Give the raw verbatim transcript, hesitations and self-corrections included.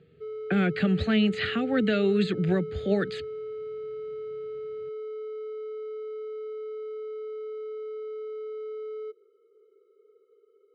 uh, complaints, how were those reports?